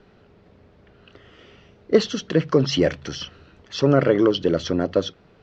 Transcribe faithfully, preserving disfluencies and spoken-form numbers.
Estos tres conciertos son arreglos de las sonatas